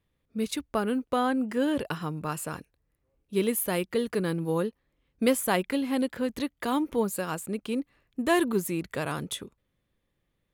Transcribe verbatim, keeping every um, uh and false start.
مےٚ چھ پنن پان غیر اہم باسان ییٚلہ سایکل کٕنن وول مےٚ سایکل ہٮ۪نہٕ خٲطرٕ کم پونٛسہٕ آسنہٕ کنۍ درگٔزیر کران چھ۔